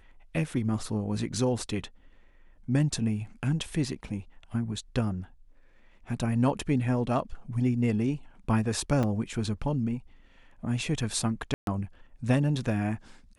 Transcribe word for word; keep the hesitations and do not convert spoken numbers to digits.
Every muscle was exhausted. Mentally and physically I was done. Had I not been held up, willy-nilly, by the spell which was upon me, I should have sunk down, then and there,